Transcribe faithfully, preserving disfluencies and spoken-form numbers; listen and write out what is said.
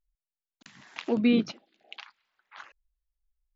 убить